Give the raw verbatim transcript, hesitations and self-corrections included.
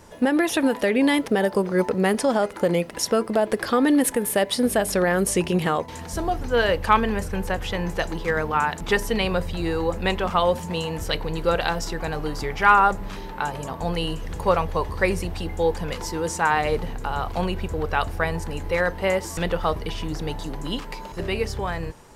Members from the thirty-ninth Medical Group Mental Health Clinic spoke about the common misconceptions that surround seeking help. Some of the common misconceptions that we hear a lot, just to name a few, mental health means like when you go to us, you're going to lose your job. Uh, you know, only quote-unquote crazy people commit suicide. Uh, only people without friends need therapists. Mental health issues make you weak. The biggest one